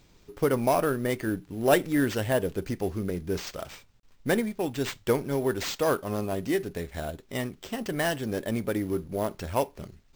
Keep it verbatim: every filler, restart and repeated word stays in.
put a modern maker light years ahead of the people who made this stuff. Many people just don't know where to start on an idea that they've had and can't imagine that anybody would want to help them.